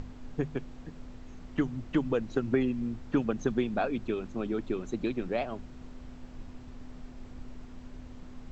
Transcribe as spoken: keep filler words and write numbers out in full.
trung trung bình sinh viên trung bình sinh viên bảo yêu trường xong rồi vô trường sẽ chữa trường rác không?